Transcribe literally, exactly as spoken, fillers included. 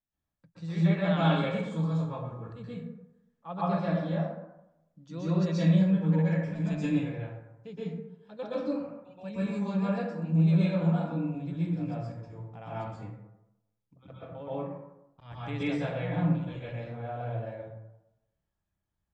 खिचड़ी type बना लिया, ठीक, सूखा सूखा बिल्कुल, ठीक है। अब अब क्या किया, जो जो चने हमने भिगो के रखे थे ना, चने वगैरह, ठीक। अगर तुम मूंगफली के ऊपर है तो मूंगफली अगर हो ना तो मूंगफली भी तुम डाल सकते हो आराम से। मतलब और हाँ, टेस्ट आ जाएगा ना, मूंगफली का टेस्ट अलग आ जाएगा।